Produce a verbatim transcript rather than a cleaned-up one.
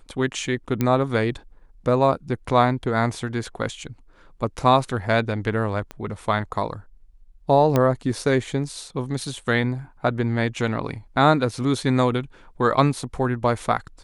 to which she could not evade, Bella declined to answer this question, but tossed her head and bit her lip with a fine color. All her accusations of Missus Vrain had been made generally, and, as Lucy noted, were unsupported by fact.